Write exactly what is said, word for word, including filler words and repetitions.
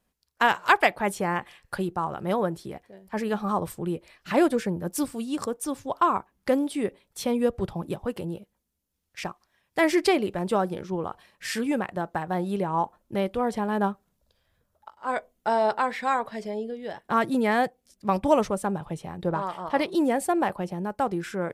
啊，二百块钱可以报了，没有问题，它是一个很好的福利。还有就是你的自付一和自付二根据签约不同也会给你上，但是这里边就要引入了石玉买的百万医疗，那多少钱来的？二呃二十二块钱一个月啊，一年往多了说三百块钱，对吧？啊啊它这一年三百块钱，那到底是